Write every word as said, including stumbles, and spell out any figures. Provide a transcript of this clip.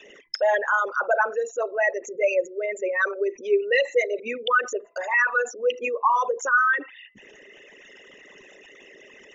And um, but I'm just so glad that today is Wednesday. I'm with you. Listen, if you want to have us with you all the time,